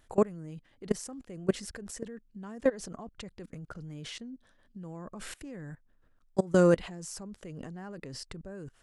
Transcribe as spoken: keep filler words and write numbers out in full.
Accordingly, it is something which is considered neither as an object of inclination nor of fear, although it has something analogous to both.